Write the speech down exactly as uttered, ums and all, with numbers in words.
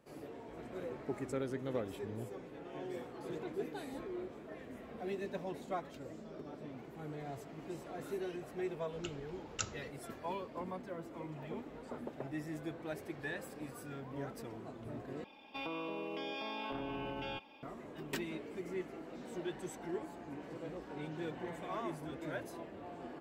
Póki co rezygnowaliśmy, nie? I mean the whole structure, if I may ask, because I see that it's made of aluminium. Yeah, it's all, all materials aluminium, and this is the plastic desk. It's uh, board sold. Okay. And we fix it through the two screws. In the profile is the thread.